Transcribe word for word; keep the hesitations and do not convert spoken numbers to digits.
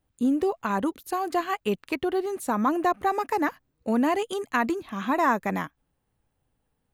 ᱤᱧ ᱫᱚ ᱟᱹᱨᱩᱵ ᱥᱟᱶ ᱡᱟᱦᱟᱸ ᱮᱴᱠᱮᱴᱚᱬᱮ ᱨᱤᱧ ᱥᱟᱢᱟᱝ ᱫᱟᱯᱨᱟᱢ ᱟᱠᱟᱱᱟ ᱚᱱᱟᱨᱮ ᱤᱧ ᱟᱹᱰᱤᱧ ᱦᱟᱦᱟᱲᱟ ᱟᱠᱟᱱᱟ ᱾